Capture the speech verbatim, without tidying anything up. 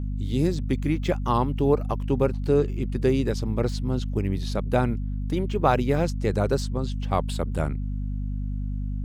یِہنٛز بِکری چھِ عام طور اکتوبر تہٕ ابتدٲئی دسمبرس منٛز کُنہِ وِزِ سپدان تہٕ یِم چھِ واریٛاہَس تعدادَس منٛز چھاپ سپدان۔